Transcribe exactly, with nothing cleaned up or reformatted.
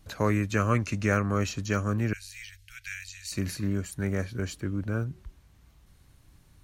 تای جهان که گرمایش جهانی را زیر دو درجه سلسیوس نگه داشته بودند